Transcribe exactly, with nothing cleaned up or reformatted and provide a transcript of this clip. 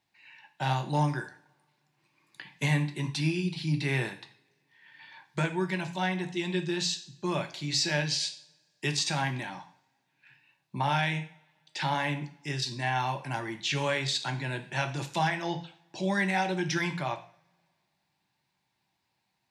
uh, longer. And indeed he did. But we're going to find at the end of this book, he says, it's time now. My time is now, and I rejoice. I'm going to have the final pouring out of a drink off.